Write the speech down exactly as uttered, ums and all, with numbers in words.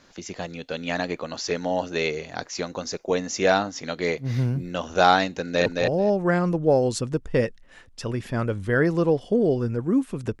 física newtoniana que conocemos de acción-consecuencia, sino que mm-hmm. nos da a entender all round the walls of the pit till he found a very little hole in the roof of the